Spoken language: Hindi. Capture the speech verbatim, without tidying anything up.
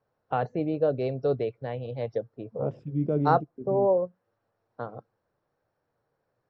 आरसीबी का गेम तो देखना ही है जब भी हो। आरसीबी का गेम आप तो हाँ